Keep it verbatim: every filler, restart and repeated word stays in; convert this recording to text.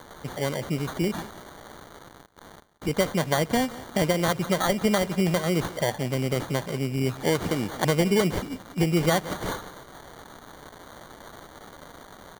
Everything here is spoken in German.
Das ist aber offensichtlich. Geht das noch weiter? Ja, dann hatte ich noch ein Thema, hatte ich nicht noch angesprochen, wenn du das noch irgendwie... Oh, stimmt. Aber wenn du, wenn du sagst,